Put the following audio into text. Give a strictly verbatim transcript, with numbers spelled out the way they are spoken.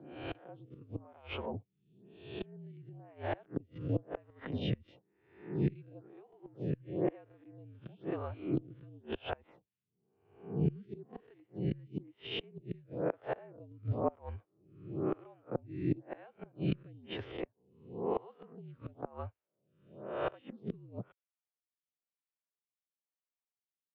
шел. Ледяная яркость его заставила кричать. Крик захлебывался, я одновременно кашляла и пыталась дышать. Мысли путались и носились в щели, как стая голодных ворон. Громко, вероятно, и панически. Воздуха не хватало. Почувствовала